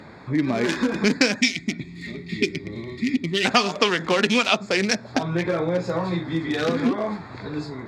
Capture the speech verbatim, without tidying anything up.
We might. I was still recording when I was saying that. I'm not gonna win, so I don't need B B L, bro. I just